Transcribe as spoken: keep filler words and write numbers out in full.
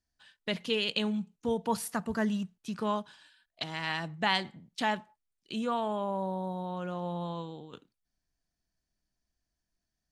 perché è un po' post-apocalittico. Eh, beh, cioè, io lo...